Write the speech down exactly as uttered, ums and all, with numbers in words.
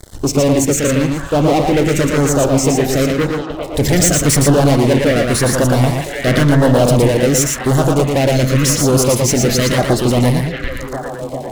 उसका हम डिस्कस करेंगे। तो हम आपको लेकर चलते हैं उसका ऑफिशियल वेबसाइट को। तो फ्रेंड्स आपको सिंपल आना गूगल पर आपको सर्च करना है टाटा नंबर मैराथन डेटाबेस। यहाँ पे देख पा रहे हैं फ्रेंड्स वो उसका ऑफिशियल वेबसाइट, आपको उसको जाना है।